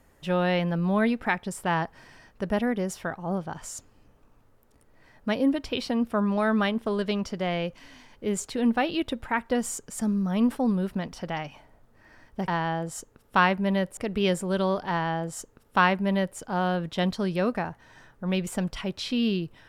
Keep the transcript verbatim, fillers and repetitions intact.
joy. And the more you practice that, the better it is for all of us. My invitation for more mindful living today is to invite you to practice some mindful movement today. As five minutes could be as little as five minutes of gentle yoga, or maybe some Tai Chi,